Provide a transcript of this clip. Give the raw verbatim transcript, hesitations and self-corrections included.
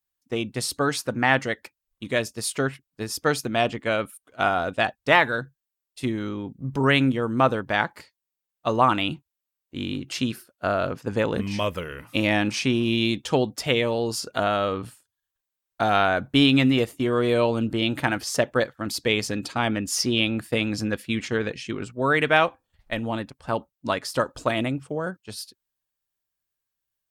they disperse the magic. You guys disperse disperse the magic of uh, that dagger to bring your mother back, Alani, the chief of the village. Mother. And she told tales of uh, being in the ethereal and being kind of separate from space and time and seeing things in the future that she was worried about and wanted to help, like, start planning for. Just